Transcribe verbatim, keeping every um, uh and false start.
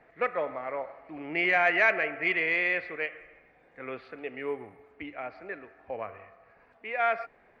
လွတ်တော်မှာတော့သူနေရာရနိုင်သေးတယ်ဆိုတဲ့ဒီလိုစနစ်မျိုးကို P R စနစ်လို့ခေါ်ပါတယ် P R